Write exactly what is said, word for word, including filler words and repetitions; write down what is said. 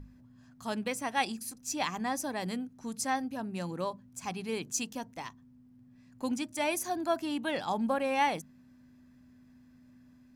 건배사가 익숙치 않아서라는 구차한 변명으로 자리를 지켰다. 공직자의 선거 개입을 엄벌해야 할